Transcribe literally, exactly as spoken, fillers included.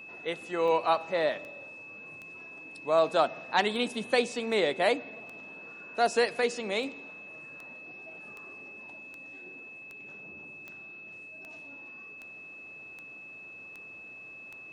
if you're up here. Well done. And you need to be facing me, okay? That's it, facing me.